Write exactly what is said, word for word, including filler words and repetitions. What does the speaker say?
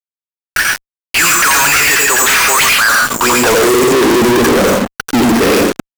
You donated the way for sure. We know.